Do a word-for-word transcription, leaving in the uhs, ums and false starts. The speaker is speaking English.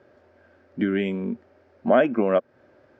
During my grown-up